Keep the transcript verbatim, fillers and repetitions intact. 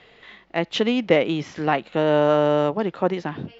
actually there is like a what do you call this ah